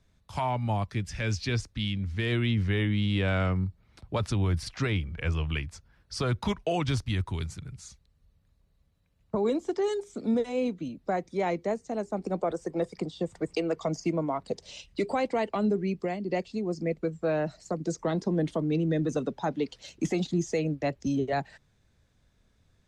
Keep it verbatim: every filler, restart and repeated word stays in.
car market has just been very, very, um, what's the word, strained as of late. So it could all just be a coincidence. Coincidence? Maybe. But yeah, it does tell us something about a significant shift within the consumer market. You're quite right on the rebrand. It actually was met with uh, some disgruntlement from many members of the public, essentially saying that the uh,